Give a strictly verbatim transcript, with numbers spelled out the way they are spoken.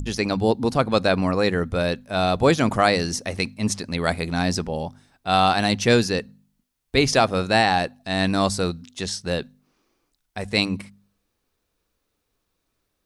interesting. We'll we'll talk about that more later. But uh, Boys Don't Cry is, I think, instantly recognizable, uh, and I chose it based off of that, and also just that I think